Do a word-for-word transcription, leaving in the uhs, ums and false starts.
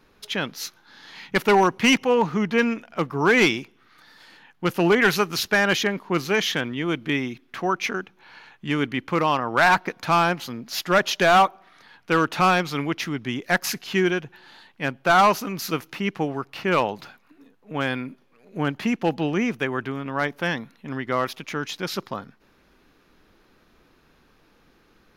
Christians. If there were people who didn't agree with the leaders of the Spanish Inquisition, you would be tortured. You would be put on a rack at times and stretched out. There were times in which you would be executed, and thousands of people were killed when, when people believed they were doing the right thing in regards to church discipline.